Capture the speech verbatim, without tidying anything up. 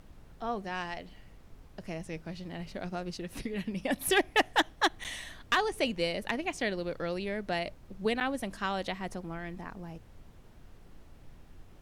Oh, God. Okay, that's a good question. And I sure I probably should have figured out an answer. I would say this. I think I started a little bit earlier, but when I was in college, I had to learn that, like,